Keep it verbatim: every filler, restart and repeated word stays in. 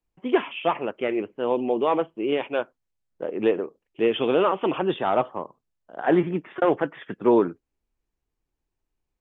تيجي هشرح لك يعني، بس هو الموضوع بس ايه، احنا ل- ل- شغلنا اصلا ما حدش يعرفها. قال لي تيجي تشتغل مفتش بترول.